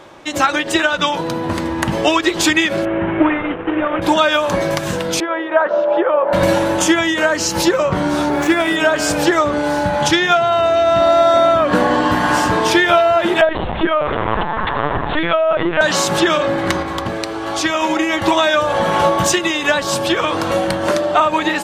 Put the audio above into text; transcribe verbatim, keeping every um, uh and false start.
작을지라도 오직 주님 우리의 생명을 통하여 주여 일하십시오. 주여 일하십시오. 주여 일하십시오. 주여 주여 일하십시오. 주여 일하십시오. 주여 우리를 통하여 친히 일하십시오. 아버지